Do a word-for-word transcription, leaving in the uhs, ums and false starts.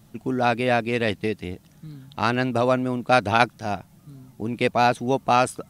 बिल्कुल आगे आगे रहते थे। आनंद भवन में उनका धाक था, उनके पास वो पास